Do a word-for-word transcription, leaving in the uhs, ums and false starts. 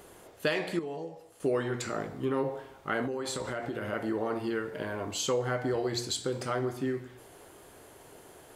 Thank you all for your time. You know, I am always so happy to have you on here, and I'm so happy always to spend time with you.